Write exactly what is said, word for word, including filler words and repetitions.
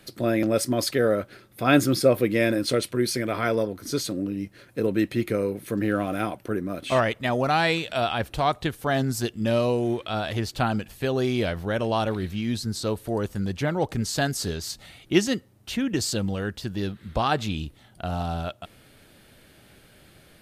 is playing, unless Mosquera finds himself again and starts producing at a high level consistently, it'll be Pico from here on out, pretty much. All right. Now, when I uh, I've talked to friends that know uh, his time at Philly, I've read a lot of reviews and so forth, and the general consensus isn't too dissimilar to the Baggi uh